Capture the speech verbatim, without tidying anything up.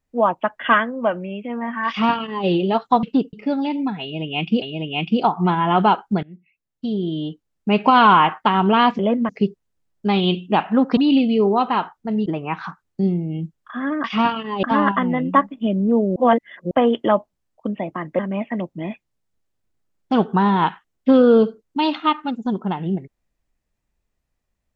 วอร์ดสักครั้งแบบนี้ใช่ไหมคะใช่แล้วเขาติดเครื่องเล่นใหม่อะไรเงี้ยที่อะไรเงี้ยที่ออกมาแล้วแบบเหมือนขี่ไม้กวาดตามล่าสัตว์เล่นมาคิดในแบบลูกคิดมีรีวิวว่าแบบมันมีอะไรเงี้ยค่ะอืมอ่าใช่อ่าใช่อันนั้นตักเห็นอยู่คนไปเราคุณสายป่านไปไหมสนุกไหมสนุกมากคือไม่คาดมันจะสนุกขนาดนี้เหมือน